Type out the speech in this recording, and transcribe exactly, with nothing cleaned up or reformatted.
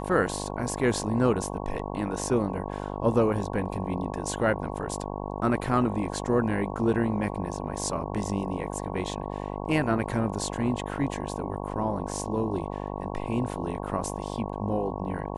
At first, I scarcely noticed the pit and the cylinder, although it has been convenient to describe them first, on account of the extraordinary glittering mechanism I saw busy in the excavation, and on account of the strange creatures that were crawling slowly and painfully across the heaped mold near it.